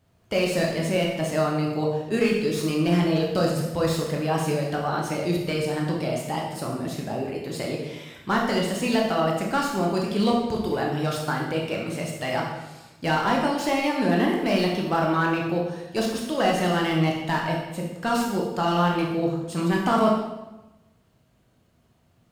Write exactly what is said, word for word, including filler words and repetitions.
Yhteisö ja se, että se on niin kuin yritys, niin nehän ei ole toisesta poissulkevia asioita, vaan se yhteisöhän tukee sitä, että se on myös hyvä yritys. Eli mä ajattelin sitä sillä tavalla, että se kasvu on kuitenkin lopputulema jostain tekemisestä. Ja, ja aika usein, ja myönnän, että meilläkin varmaan niin kuin, joskus tulee sellainen, että, että se kasvu tavallaan niin kuin semmoisena tavoitteena,